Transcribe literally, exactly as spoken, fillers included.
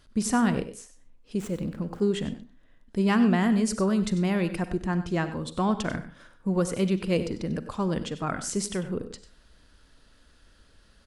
Besides, he said in conclusion, the young man is going to marry Capitan Tiago's daughter, who was educated in the college of our sisterhood.